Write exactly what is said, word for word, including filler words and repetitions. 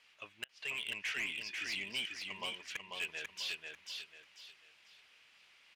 of nesting in trees is unique among fanginids.